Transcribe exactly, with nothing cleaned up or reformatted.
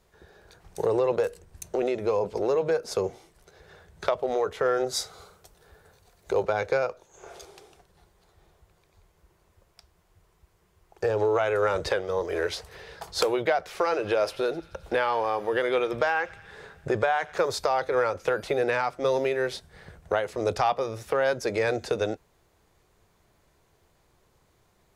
We're a little bit, we need to go up a little bit, so a couple more turns, go back up. And we're right around ten millimeters. So we've got the front adjusted. Now um, we're gonna go to the back. The back comes stock at around thirteen and a half millimeters, right from the top of the threads, again, to the